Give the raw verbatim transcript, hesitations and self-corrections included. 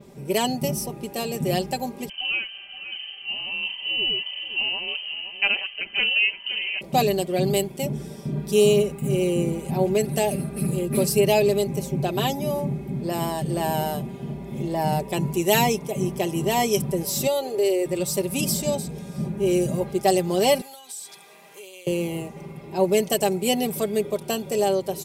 Grandes hospitales de alta complejidad naturalmente, que eh, aumenta eh, considerablemente su tamaño, la, la, la cantidad y, y calidad y extensión de, de los servicios, eh, hospitales modernos, eh, aumenta también en forma importante la dotación